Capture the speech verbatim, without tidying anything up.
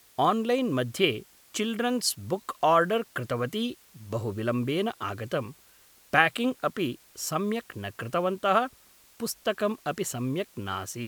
online मध्ये children's book order कृतवती बहु विलम्बेन आगतं प्याकिङ्ग् अपि सम्यक् न कृतवन्तः पुस्तकम् अपि सम्यक् नासीत्